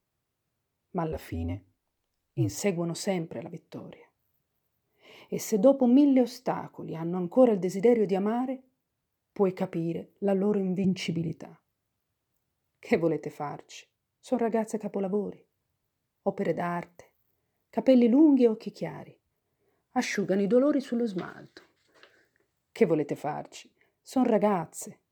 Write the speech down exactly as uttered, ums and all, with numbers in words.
Ma alla fine inseguono sempre la vittoria. E se dopo mille ostacoli hanno ancora il desiderio di amare, puoi capire la loro invincibilità. Che volete farci? Sono ragazze capolavori, opere d'arte, capelli lunghi e occhi chiari, asciugano i dolori sullo smalto. Che volete farci? Sono ragazze,